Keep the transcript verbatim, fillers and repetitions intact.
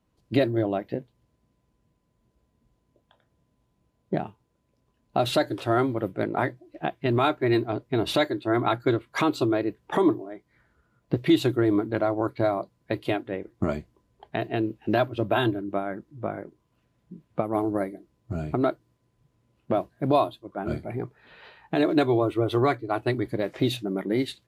getting reelected. Yeah. A second term would have been, I, in my opinion, uh, in a second term, I could have consummated permanently the peace agreement that I worked out at Camp David. Right. And, and, and that was abandoned by, by, by Ronald Reagan. Right. I'm not, well, it was abandoned right. by him. And it never was resurrected. I think we could have peace in the Middle East.